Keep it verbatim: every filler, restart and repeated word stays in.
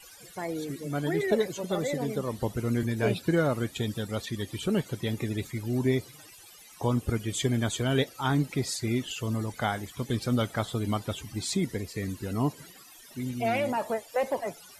paese. Ma nella storia, scusami se ti interrompo, però nella sì. storia recente del Brasile ci sono state anche delle figure con projezione nazionale anche se sono locali. Sto pensando al caso di Marta Suplicy, per esempio, no? Quindi... Eh, ma quell'epoca è